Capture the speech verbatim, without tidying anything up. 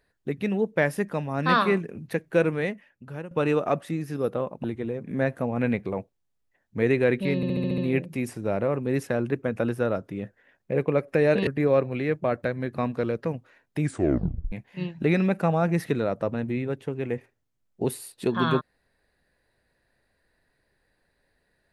लेकिन वो पैसे कमाने के हाँ। चक्कर में घर परिवार, अब चीज चीज बताओ, अपने के लिए मैं कमाने निकला हूँ, मेरे घर की नीड हम्म। तीस हजार है और मेरी सैलरी पैंतालीस हजार आती है। मेरे को लगता है यार हम्म। छुट्टी और मिली है, पार्ट टाइम में काम कर लेता हूँ, तीस हो गई है। हम्म। लेकिन मैं कमा किसके लिए रहा था? अपने बीवी बच्चों के लिए। उस जो जो हाँ।